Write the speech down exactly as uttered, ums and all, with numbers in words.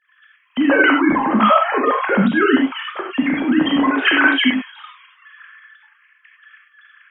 Il a joué pour le draft de Sam Zurich, ainsi que son équipe nationale suisse.